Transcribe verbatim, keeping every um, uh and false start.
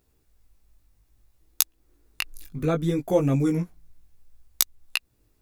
Blabienko namuinu.